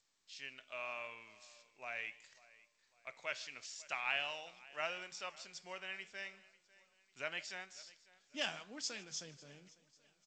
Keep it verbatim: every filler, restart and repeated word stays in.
of like a question of style rather than substance more than anything. Does that make sense? Yeah, we're saying the same thing.